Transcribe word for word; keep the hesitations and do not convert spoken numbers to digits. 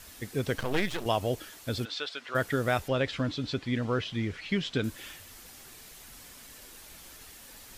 At the collegiate level, as an assistant director of athletics, for instance, at the University of Houston,